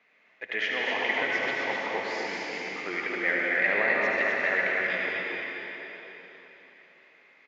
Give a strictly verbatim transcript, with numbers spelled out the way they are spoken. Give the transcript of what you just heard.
Additional occupants of Concourse C include American Airlines and American Eagle.